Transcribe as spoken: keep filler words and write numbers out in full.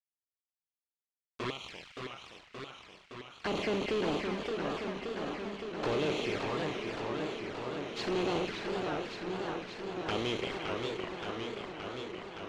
Argentino, colegio, amiga, amiga, amiga, amiga, amiga.